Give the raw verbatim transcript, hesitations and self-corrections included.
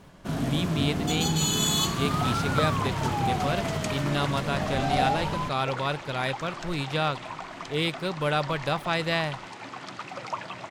मी मेद नेईं ही जे किश गै हफ्ते छुट्टियें पर इन्ना मता चलने आह्‌ला इक कारोबार कराए पर थ्होई जाग। एह् इक बड़ा बड्डा फायदा ऐ।